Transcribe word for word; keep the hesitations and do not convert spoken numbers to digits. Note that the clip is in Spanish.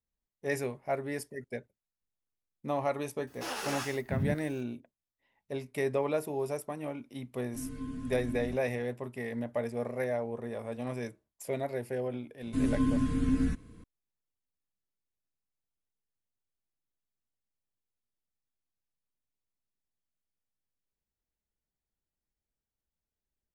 Eso, Harvey Specter. No, Harvey Specter. Como que le cambian el, el que dobla su voz a español y pues desde ahí la dejé ver porque me pareció re aburrida. O sea, yo no sé, suena re feo el, el, el actor.